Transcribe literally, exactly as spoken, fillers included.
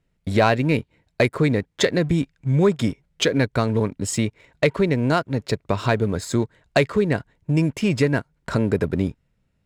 ꯌꯥꯔꯤꯉꯩ ꯑꯩꯈꯣꯏꯅ ꯆꯠꯅꯕꯤ ꯃꯣꯏꯒꯤ ꯆꯠꯅ ꯀꯥꯡꯂꯣꯟ ꯑꯁꯤ ꯑꯩꯈꯣꯏꯅ ꯉꯥꯛꯅ ꯆꯠꯄ ꯍꯥꯏꯕꯃꯁꯨ ꯑꯩꯈꯣꯏꯅ ꯅꯤꯡꯊꯤꯖꯅ ꯈꯪꯒꯗꯕꯅꯤ꯫